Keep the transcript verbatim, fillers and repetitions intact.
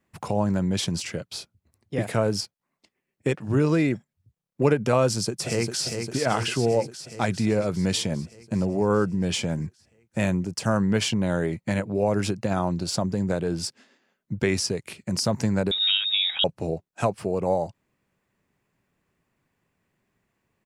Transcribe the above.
calling them missions trips yeah. because it really, what it does is it takes, it takes the actual takes, takes, idea of mission and the word mission and the term missionary, and it waters it down to something that is basic and something that is helpful, helpful at all.